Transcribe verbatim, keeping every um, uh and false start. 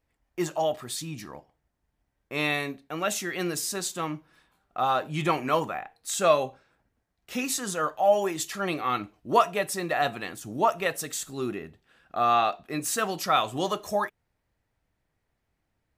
is all procedural. And unless you're in the system, uh, you don't know that. So cases are always turning on what gets into evidence, what gets excluded. Uh, in civil trials, will the court